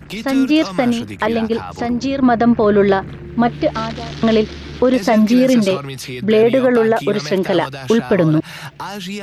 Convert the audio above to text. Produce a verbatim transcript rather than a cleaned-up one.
സഞ്ചീർ സനി അല്ലെങ്കിൽ സഞ്ചീർ മതം പോലുള്ള മറ്റ് ആചാരങ്ങളിൽ ഒരു സഞ്ചീറിന്റെ ബ്ലേഡുകളുള്ള ഒരു ശൃംഖല ഉൾപ്പെടുന്നു.